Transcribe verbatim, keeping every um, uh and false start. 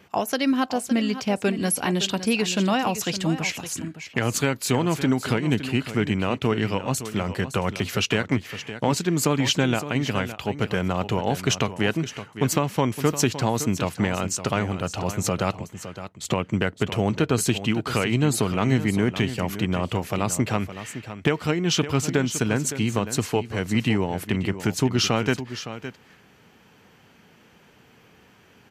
Außerdem hat das Militärbündnis eine strategische Neuausrichtung beschlossen. Ja, als Reaktion auf den Ukraine-Krieg will die NATO ihre Ostflanke deutlich verstärken. Außerdem soll die schnelle Eingreiftruppe der NATO aufgestockt werden, und zwar von vierzigtausend auf mehr als dreihunderttausend Soldaten. Stoltenberg betonte, dass sich die Ukraine so lange wie nötig auf die NATO verlassen kann. Der ukrainische Präsident Zelensky war zuvor per Video auf dem Gipfel zugeschaltet.